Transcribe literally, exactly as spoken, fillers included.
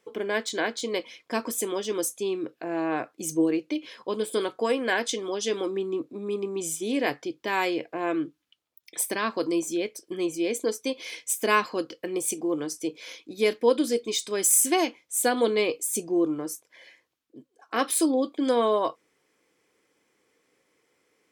pronaći načine kako se možemo s tim uh, izboriti, odnosno na koji način možemo minim, minimizirati taj um, strah od neizvjesnosti, strah od nesigurnosti. Jer poduzetništvo je sve samo ne sigurnost. Apsolutno